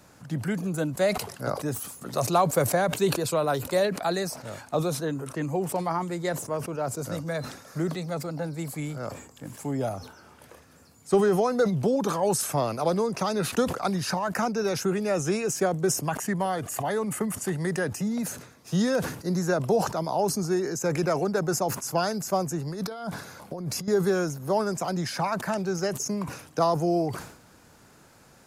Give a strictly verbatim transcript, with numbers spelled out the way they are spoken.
Die Blüten sind weg, ja. das, das Laub verfärbt sich, ist schon leicht gelb, alles. Ja. Also es, den, den Hochsommer haben wir jetzt, weißt du, das ist ja. nicht mehr, blüht nicht mehr so intensiv wie ja. im Frühjahr. So, wir wollen mit dem Boot rausfahren, aber nur ein kleines Stück an die Scharkante. Der Schweriner See ist ja bis maximal zweiundfünfzig Meter tief. Hier in dieser Bucht am Außensee ist er, geht er runter bis auf zweiundzwanzig Meter. Und hier, wir wollen uns an die Scharkante setzen, da wo